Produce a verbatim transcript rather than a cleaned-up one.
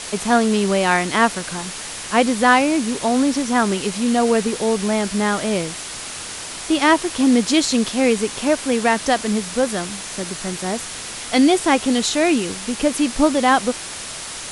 It's telling me we are in Africa. I desire you only to tell me if you know where the old lamp now is." "The African magician carries it carefully wrapped up in his bosom," said the princess, "and this I can assure you, because he pulled it out before